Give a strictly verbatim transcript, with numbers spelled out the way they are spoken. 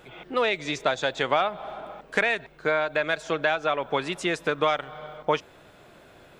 Nu există așa ceva. Cred că demersul de azi al opoziției este doar o